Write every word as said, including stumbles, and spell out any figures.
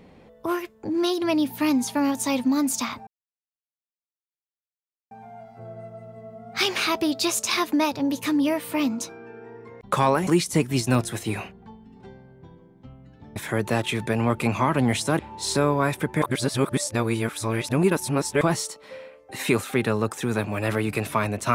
or made many friends from outside of Mondstadt. I'm happy just to have met and become your friend. Collei, please take these notes with you. I've heard that you've been working hard on your study, so I've prepared your request. Feel free to look through them whenever you can find the time.